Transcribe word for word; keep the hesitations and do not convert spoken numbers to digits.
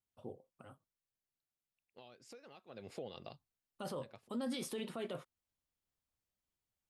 方かな。あ、それでもあくまでもフォーなんだ。あ、そう。なんか同じストリートファイター